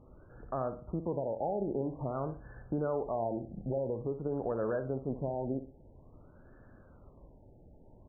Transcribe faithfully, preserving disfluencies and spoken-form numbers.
uh, people that are already in town, you know, um, whether they're visiting or they're residents in town. We,